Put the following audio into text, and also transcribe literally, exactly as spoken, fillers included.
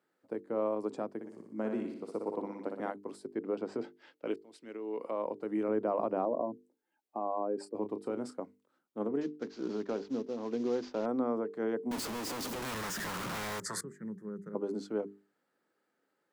tak začátek v médiích. To se potom tak nějak prostě ty dveře se tady v tom směru otevíraly dál a dál a, a je z toho to, co je dneska. No dobrý, tak říkal, že jsi měl ten holdingový sen, tak jak moc se byl jsem splnil dneska? Co jsou všechno tvoje teda biznisové